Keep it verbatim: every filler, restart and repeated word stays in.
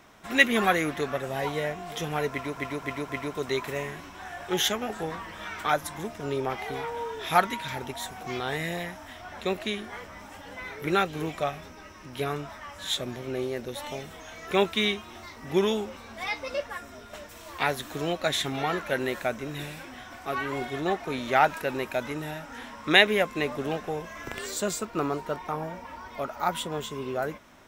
जितने भी हमारे यूट्यूबर भाई हैं जो हमारे वीडियो वीडियो वीडियो वीडियो को देख रहे हैं, उन सबों को आज गुरु पूर्णिमा की हार्दिक हार्दिक शुभकामनाएं हैं, क्योंकि बिना गुरु का ज्ञान संभव नहीं है दोस्तों। क्योंकि गुरु आज गुरुओं का सम्मान करने का दिन है और उन गुरुओं को याद करने का दिन है। मैं भी अपने गुरुओं को सत सत नमन करता हूं और आप सबों से गुजारिश